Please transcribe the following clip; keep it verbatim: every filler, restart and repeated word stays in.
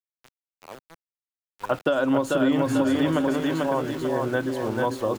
حتى المصريين المصريين ما كانوش يسمعوا ان في نادي اسمه النصر اصلا.